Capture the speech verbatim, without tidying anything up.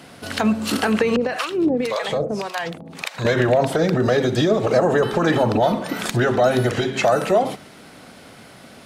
I'm, I'm thinking that oh, maybe you can have someone nice. Maybe one thing, we made a deal. Whatever we are putting on one, we are buying a big chart drop.